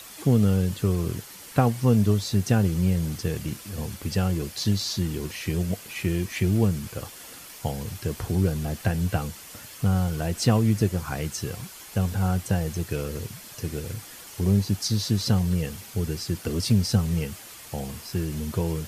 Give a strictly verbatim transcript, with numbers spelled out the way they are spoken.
父呢，就大部分都是家里面这里哦比较有知识、有学问、学学问的哦的仆人来担当，那来教育这个孩子哦，让他在这个这个无论是知识上面或者是德性上面哦，是能够